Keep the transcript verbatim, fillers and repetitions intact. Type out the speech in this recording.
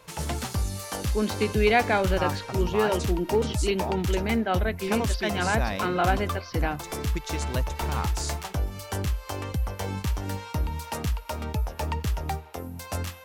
Constituirà causa d'exclusió del concurs l'incompliment dels requisits assenyalats en la base tercera.